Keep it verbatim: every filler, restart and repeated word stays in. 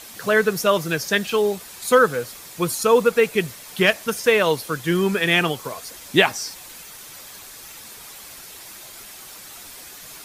declared themselves an essential service was so that they could get the sales for Doom and Animal Crossing. Yes.